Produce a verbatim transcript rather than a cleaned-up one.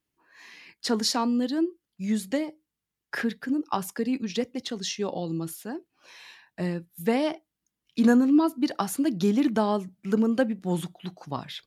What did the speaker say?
Çalışanların yüzde kırkının asgari ücretle çalışıyor olması e, ve inanılmaz bir aslında gelir dağılımında bir bozukluk var.